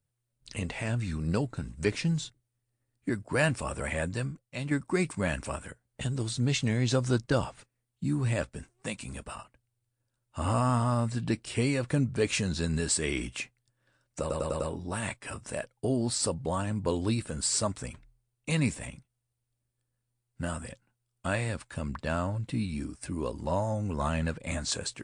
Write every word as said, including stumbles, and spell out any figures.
And have you no convictions? Your grandfather had them, and your great-grandfather, and those missionaries of the Duff you have been thinking about. Ah, the decay of convictions in this age! The, the, the lack of that old sublime belief in something, anything. Now then, I have come down to you through a long line of ancestors.